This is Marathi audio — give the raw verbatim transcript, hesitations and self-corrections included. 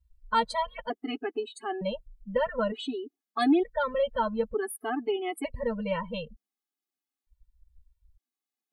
आचार्य अत्रे प्रतिष्ठानने दरवर्षी अनिल कांबळे काव्य पुरस्कार देण्याचे ठरवले आहे.